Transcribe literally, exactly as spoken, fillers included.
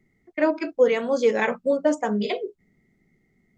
Creo que podríamos llegar juntas también.